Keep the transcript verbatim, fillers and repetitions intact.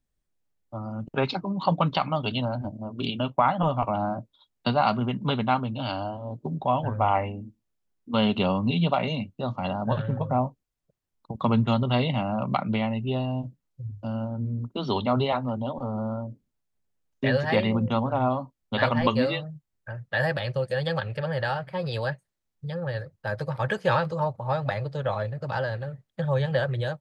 Ờ, cái đấy chắc cũng không quan trọng đâu, kiểu như là hả, bị nói quá thôi, hoặc là thật ra ở bên, Việt- bên Việt Nam mình á hả, cũng có một À, vài người kiểu nghĩ như vậy ấy, chứ không phải là mỗi Trung Quốc à, đâu. Còn, còn bình thường tôi thấy hả, bạn bè này kia ừ. ờ, cứ rủ nhau đi ăn, rồi nếu mà Tại tiền tôi tiền thấy thì bình thường có à, sao, người ta tại tôi còn thấy mừng ấy kiểu chứ. à, tại thấy bạn tôi kiểu nó nhấn mạnh cái vấn đề đó khá nhiều á. Nhấn là tại tôi có hỏi, trước khi hỏi tôi có hỏi, hỏi ông bạn của tôi rồi, nó có bảo là nó cái hồi vấn đề đó mình nhớ